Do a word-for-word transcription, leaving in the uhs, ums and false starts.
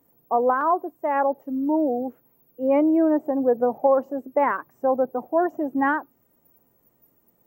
allow the saddle to move in unison with the horse's back so that the horse is not